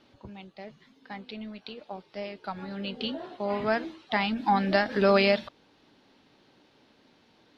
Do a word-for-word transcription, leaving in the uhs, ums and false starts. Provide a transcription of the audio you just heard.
Documented continuity of their community over time on the lower.